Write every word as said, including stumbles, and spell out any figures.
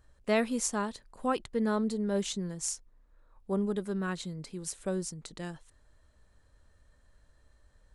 There he sat, quite benumbed and motionless. One would have imagined he was frozen to death.